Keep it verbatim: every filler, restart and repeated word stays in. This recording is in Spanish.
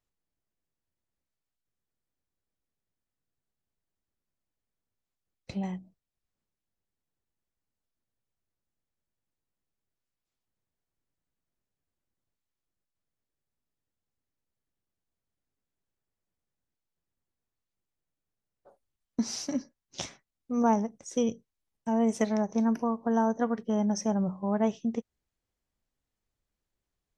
Claro. Vale, sí. A ver, se relaciona un poco con la otra porque, no sé, a lo mejor hay gente